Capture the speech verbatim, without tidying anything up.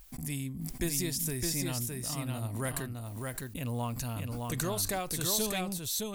The busiest the they've busiest seen on, they've seen on, on, record, on uh, record in a long time. In a long the Girl Scouts, the Girl Scouts are suing.